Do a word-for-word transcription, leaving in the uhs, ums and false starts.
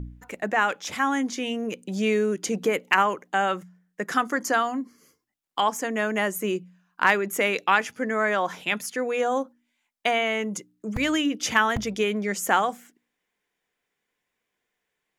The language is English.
about challenging you to get out of the comfort zone, also known as the, I would say, entrepreneurial hamster wheel, and really challenge again yourself